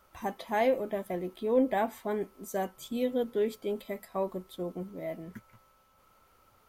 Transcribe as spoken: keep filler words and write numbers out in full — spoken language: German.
Partei oder Religion darf von Satire durch den Kakao gezogen werden.